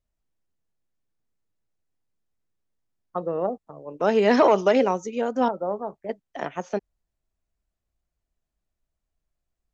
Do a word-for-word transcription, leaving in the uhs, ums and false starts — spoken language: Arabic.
هجاوبها والله يا والله العظيم يا واد، هجاوبها بجد، انا حاسه